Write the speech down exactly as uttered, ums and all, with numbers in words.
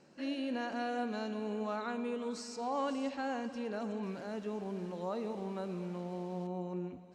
الذين آمنوا وعملوا الصالحات لهم أجر غير ممنون